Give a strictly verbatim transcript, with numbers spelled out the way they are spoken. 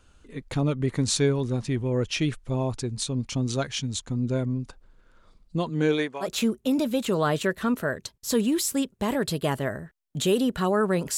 It cannot be concealed that he bore a chief part in some transactions condemned, not merely by... Let you individualize your comfort so you sleep better together. J D Power ranks